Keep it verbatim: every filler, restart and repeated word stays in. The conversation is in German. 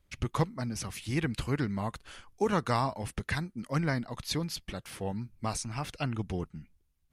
bekommt man es auf jedem Trödelmarkt oder gar auf bekannten Online-Auktionsplattformen massenhaft angeboten.